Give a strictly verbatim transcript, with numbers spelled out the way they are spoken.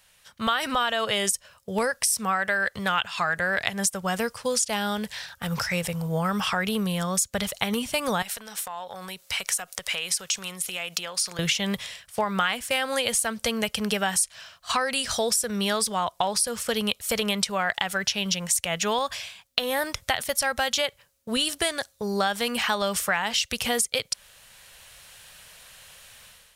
My motto is work smarter, not harder. And as the weather cools down, I'm craving warm, hearty meals. But if anything, life in the fall only picks up the pace, which means the ideal solution for my family is something that can give us hearty, wholesome meals while also fitting, fitting into our ever-changing schedule. And that fits our budget. We've been loving HelloFresh because it